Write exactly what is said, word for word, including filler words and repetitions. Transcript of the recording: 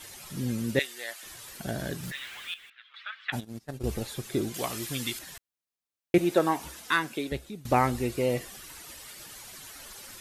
mh, delle, eh, delle modifiche mi sembrano pressoché uguali, quindi evitano anche i vecchi bug che